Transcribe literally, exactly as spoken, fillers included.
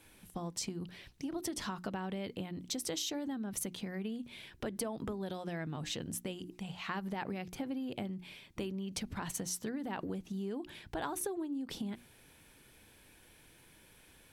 to be able to talk about it and just assure them of security, but don't belittle their emotions. They they have that reactivity and they need to process through that with you, but also when you can't